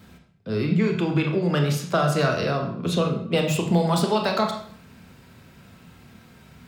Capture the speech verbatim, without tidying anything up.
YouTuben uumenissa taas ja, ja se on vienyt sut muun muassa vuoteen kaksituhatta